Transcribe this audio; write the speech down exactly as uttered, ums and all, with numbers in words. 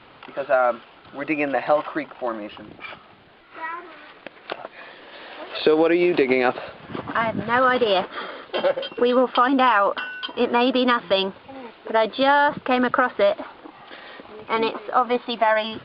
because um, we're digging the Hell Creek Formation. So what are you digging up? I have no idea. We will find out. It may be nothing, but I just came across it, and it's obviously very